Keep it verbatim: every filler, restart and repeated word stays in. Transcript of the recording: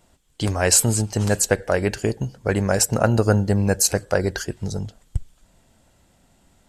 Die meisten sind dem Netzwerk beigetreten, weil die meisten anderen dem Netzwerk beigetreten sind.